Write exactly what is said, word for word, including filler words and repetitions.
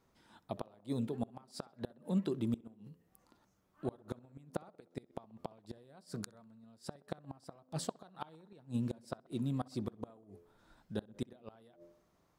apalagi untuk memasak dan untuk diminum. Warga meminta P T Pampal Jaya segera menyelesaikan masalah pasokan air yang hingga saat ini masih berbau dan tidak layak.